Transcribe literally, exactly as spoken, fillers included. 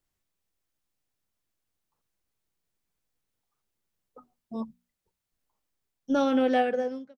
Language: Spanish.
No, no, no, la verdad nunca.